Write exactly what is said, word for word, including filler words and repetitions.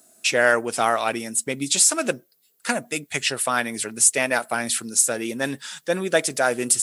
share with our audience maybe just some of the kind of big picture findings or the standout findings from the study. And then, then we'd like to dive into